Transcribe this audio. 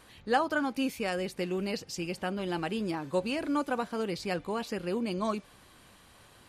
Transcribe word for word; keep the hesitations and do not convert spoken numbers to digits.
La otra noticia de este lunes sigue estando en La Mariña. Gobierno, trabajadores y Alcoa se reúnen hoy